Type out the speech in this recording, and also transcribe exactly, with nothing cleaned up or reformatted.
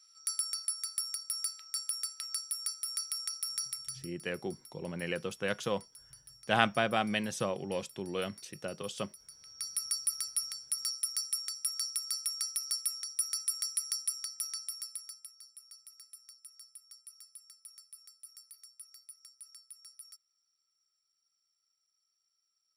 Siitä joku kolme neljätoista jaksoa tähän päivään mennessä on ulos tullut ja sitä tuossa